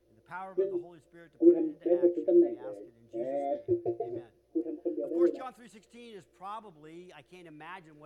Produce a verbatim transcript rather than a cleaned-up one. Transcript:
In the power of the Holy Spirit to put it into action. We ask it in Jesus' name. Amen. Of course, John three sixteen is probably, I can't imagine what